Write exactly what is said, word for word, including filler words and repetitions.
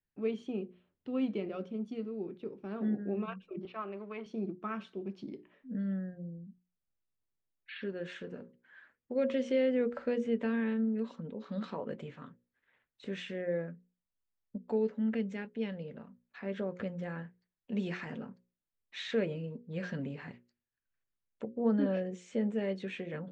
微信多一点聊天记录，就反正我我妈嗯手机上那个微信有八十多个 G。嗯，是的，是的。不过这些就是科技，当然有很多很好的地方，就是沟通更加便利了，拍照更加厉害了，摄影也很厉害。不过呢，现在就是人。